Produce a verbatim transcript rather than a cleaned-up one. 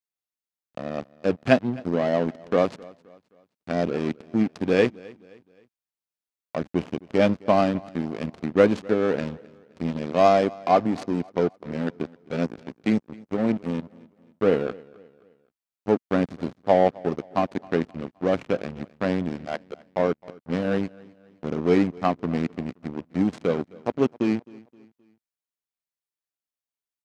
Uh, Ed Penton, who I always trust, had a tweet today. Archbishop again signed to N C Register and being alive. Obviously, Pope Emeritus Benedict the sixteenth has joined in prayer. Pope Francis' call for the consecration of Russia and Ukraine to the Immaculate Heart of Mary, with awaiting confirmation he will do so publicly